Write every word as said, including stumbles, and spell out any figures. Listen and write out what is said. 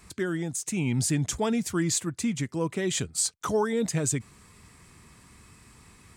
experienced teams in twenty-three strategic locations. Corient has a